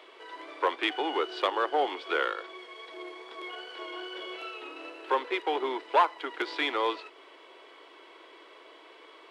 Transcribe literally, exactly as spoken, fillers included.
From people with summer homes there. From people who flock to casinos